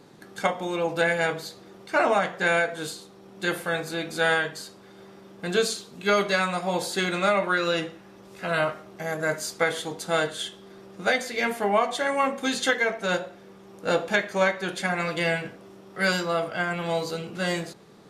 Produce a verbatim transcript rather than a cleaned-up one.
couple little dabs, kind of like that, just different zigzags, and just go down the whole suit, and that'll really kind of add that special touch. So thanks again for watching, everyone. Please check out the, the Pet Collector channel again. Really love animals and things.